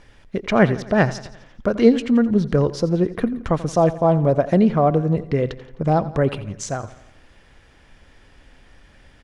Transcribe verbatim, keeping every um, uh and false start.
It tried its best, but the instrument was built so that it couldn't prophesy fine weather any harder than it did without breaking itself.